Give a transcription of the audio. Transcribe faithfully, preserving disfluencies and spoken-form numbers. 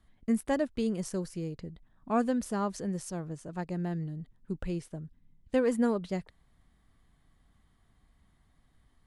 Instead of being associated, are themselves in the service of Agamemnon, who pays them. There is no objection.